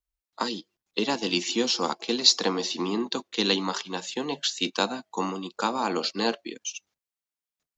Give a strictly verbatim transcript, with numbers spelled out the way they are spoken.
¡Ay! Era delicioso aquel estremecimiento que la imaginación excitada comunicaba a los nervios.